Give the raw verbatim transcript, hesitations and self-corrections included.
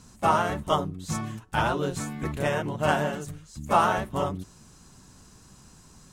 five humps. Alice the camel has five humps.